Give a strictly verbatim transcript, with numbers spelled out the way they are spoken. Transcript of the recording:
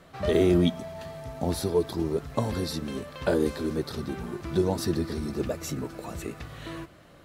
Et oui, on se retrouve en résumé avec le maître des mots devant ces deux grilles de Maximo croisés.